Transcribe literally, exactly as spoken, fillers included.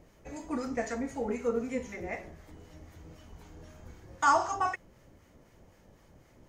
उकडून त्याच्या मी फोडी करून घेतलेल्या आहेत. पाव कपा